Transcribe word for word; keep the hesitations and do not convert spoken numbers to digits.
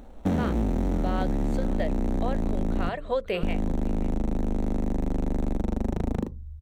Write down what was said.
हाँ, बाघ सुंदर और खूंखार होते हैं।